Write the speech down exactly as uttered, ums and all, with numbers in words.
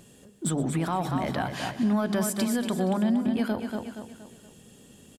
So wie Rauchmelder, nur dass diese Drohnen ihre